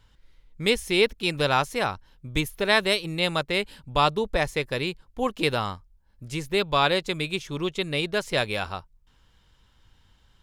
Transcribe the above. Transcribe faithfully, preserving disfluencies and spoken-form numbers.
में सेह्‌त केंदर आसेआ बिस्तरै दे इन्ने मते बाद्धू पैसें करी भुड़के दा आं जिसदे बारे च मिगी शुरू च नेईं दस्सेआ गेआ हा।